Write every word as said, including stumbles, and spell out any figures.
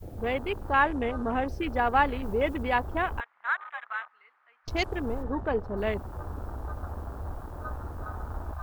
वैदिक काल में महर्षि जावालि वेद व्याख्या आ ध्यान करबाक लेल एहि क्षेत्र में रुकल छलथि।